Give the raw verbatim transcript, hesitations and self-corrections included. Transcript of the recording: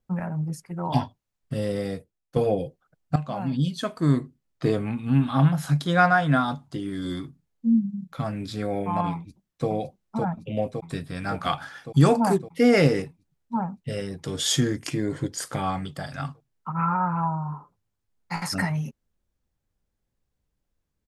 興味あるんですけど。あ、えーっと、なんかもうはい。飲食って、うん、あんま先がないなっていううん。感じを、まあ、ずあっと、あ、とはい。思ってて、なんか、よくはい。て、はい。えーっと、週休ふつかみたいな。ああ、確かに。